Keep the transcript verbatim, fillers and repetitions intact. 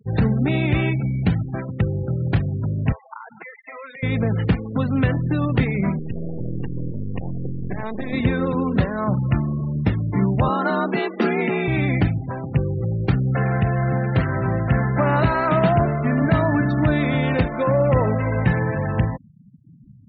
to me. I guess your leaving was meant to be. Down to you now. You wanna be free. Well, I hope you know which way to go.